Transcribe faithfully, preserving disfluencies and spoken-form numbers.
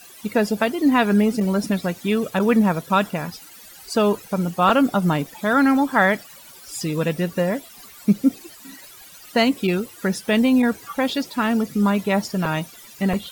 Because if I didn't have amazing listeners like you, I wouldn't have a podcast. So from the bottom of my paranormal heart, see what I did there? Thank you for spending your precious time with my guest and I, and a